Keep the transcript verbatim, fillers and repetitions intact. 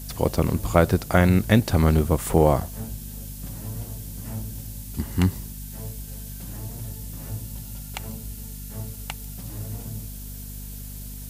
Transportern und bereitet ein Enter-Manöver vor. Mhm.